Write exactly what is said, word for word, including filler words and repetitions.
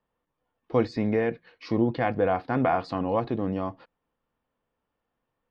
پل سینگر شروع کرد به رفتن به اقصا نقاط دنیا